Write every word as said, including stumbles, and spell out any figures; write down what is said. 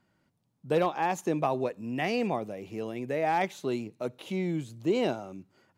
they don't ask them by what name are they healing. They actually accuse them